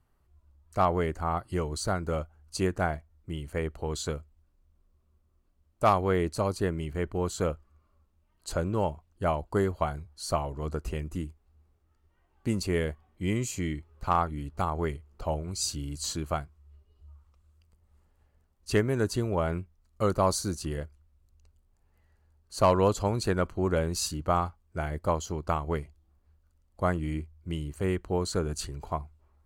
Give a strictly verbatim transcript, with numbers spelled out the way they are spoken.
大卫他友善的接待米非波设。大卫召见米非波设，承诺要归还扫罗的田地，并且允许他与大卫同席吃饭。前面的经文二到四节，扫罗从前的仆人洗巴来告诉大卫关于米非波设的情况。